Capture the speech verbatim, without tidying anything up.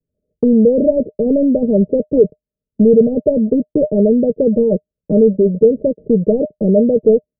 इंदरराज आनंद हांचो पूत, निर्माता बिट्टू आनंदाचो भाव आनी दिग्दर्शक सिद्धार्थ आनंदाचो